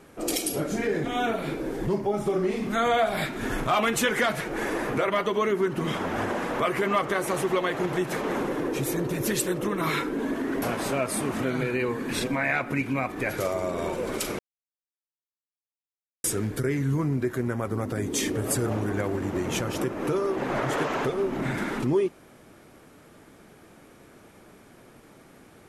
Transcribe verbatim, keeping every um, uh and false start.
Dar ce? Nu poți dormi? Am încercat, dar m-a doborât vântul. Parcă noaptea asta suflă mai cumplit și se întețește într-una. Așa suflă mereu și mai aplic noaptea. Da. Sunt trei luni de când ne-am adunat aici, pe țărmurile Aulidei, și așteptăm, așteptăm. Nu-i...